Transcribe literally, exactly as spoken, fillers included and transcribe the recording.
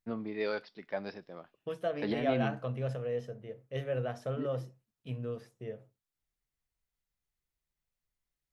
un video explicando ese tema. O sea, Justamente ya iba a hablar ni... contigo sobre eso, tío. Es verdad, son los hindús, tío.